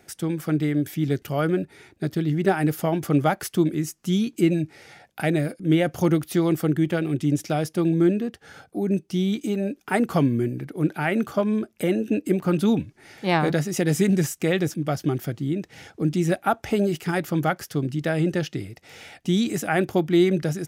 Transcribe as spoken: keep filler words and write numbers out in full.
von dem viele träumen, natürlich wieder eine Form von Wachstum ist, die in eine Mehrproduktion von Gütern und Dienstleistungen mündet und die in Einkommen mündet. Und Einkommen enden im Konsum. Ja. Das ist ja der Sinn des Geldes, was man verdient. Und diese Abhängigkeit vom Wachstum, die dahinter steht, die ist ein Problem, das ist